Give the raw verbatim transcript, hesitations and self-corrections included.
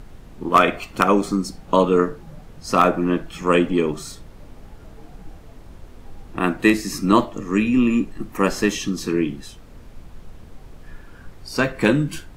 like thousands other Cybernet radios. And this is not really a precision series. Second,